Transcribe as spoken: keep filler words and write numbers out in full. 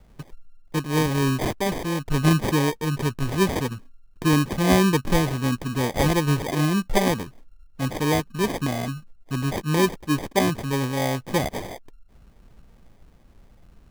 It was a special provincial interposition to incline the President to go out of his own party and select this man for this most responsible of all trusts.